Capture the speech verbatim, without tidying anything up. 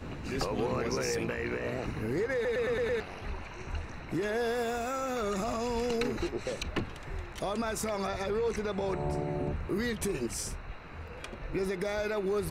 This oh boy, wait, baby. Hit it. Yeah. All my song, I, I wrote it about real things. There's a guy that was